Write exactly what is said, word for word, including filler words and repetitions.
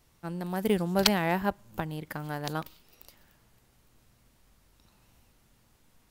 அந்த மாதிரி ரொம்பவே அழகாக பண்ணியிருக்காங்க அதெல்லாம்.